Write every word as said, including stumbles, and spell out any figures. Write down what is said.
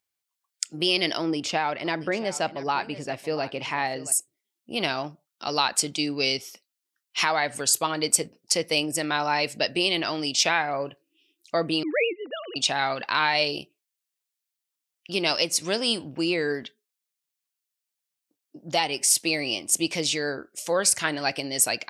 being an only child, and I bring this up a lot because I feel like it has, you know, a lot to do with how I've responded to, to things in my life. But being an only child or being raised as an only child, I, you know, it's really weird, that experience, because you're forced kind of like in this like